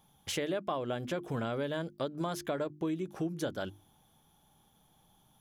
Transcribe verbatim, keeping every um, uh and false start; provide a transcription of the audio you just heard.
शेल्या पावलांच्या खुणांवेल्यान अदमास काडप पयलीं खूब जातालें.